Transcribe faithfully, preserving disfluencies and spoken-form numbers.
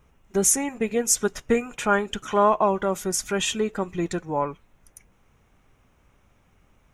The scene begins with Ping trying to claw out of his freshly completed wall.